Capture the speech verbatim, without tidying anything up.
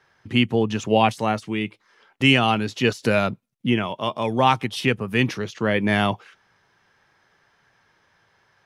people just watched last week. Dion is just, uh, you know, a, a rocket ship of interest right now.